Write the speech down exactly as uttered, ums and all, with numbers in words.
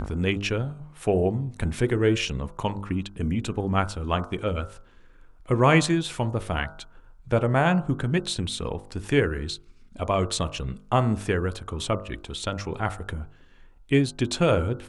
the nature, form, configuration of concrete, immutable matter like the earth, arises from the fact that a man who commits himself to theories about such an untheoretical subject as Central Africa is deterred